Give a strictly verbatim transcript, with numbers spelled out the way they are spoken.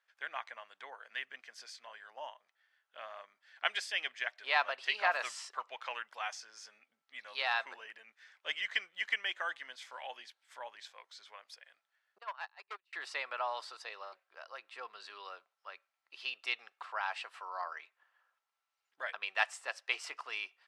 they're knocking on the door, and they've been consistent all year long. Um, I'm just saying objectively. Yeah, but like, he had a the purple-colored glasses and you know yeah, the Kool-Aid, but, and like you can you can make arguments for all these for all these folks. Is what I'm saying. No, I, I get what you're saying, but I'll also say like like Joe Mazzulla, like he didn't crash a Ferrari. Right. I mean that's that's basically